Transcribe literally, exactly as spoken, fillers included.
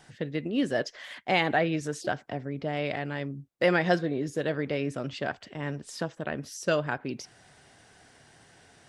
if I didn't use it. And I use this stuff every day, and I'm, and my husband uses it every day. He's on shift, and it's stuff that I'm so happy to